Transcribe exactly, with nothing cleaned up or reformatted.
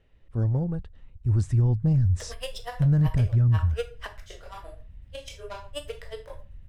For a moment, it was the old man's, and then it got younger.